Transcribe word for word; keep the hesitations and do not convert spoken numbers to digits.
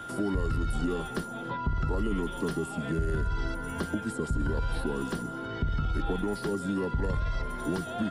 Pola jodi a, parler notre tendance qui gagne, ou qui ça c'est rap choisi. Et pendant on choisit rap là, on